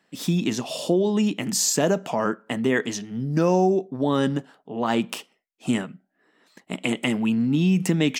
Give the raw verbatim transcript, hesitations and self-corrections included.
He is holy and set apart, and there is no one like him. And, and we need to make